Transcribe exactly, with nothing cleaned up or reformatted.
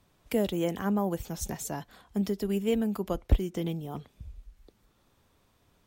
gyrru yn aml wythnos nesaf, ond dydw i ddim yn gwybod pryd yn union.